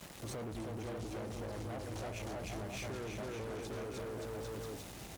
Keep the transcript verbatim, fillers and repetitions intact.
was under the impression that I'm sure